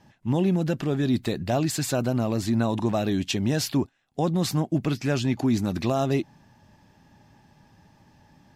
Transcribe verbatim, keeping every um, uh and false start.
molimo da provjerite da li se sada nalazi na odgovarajućem mjestu, odnosno u prtljažniku iznad glave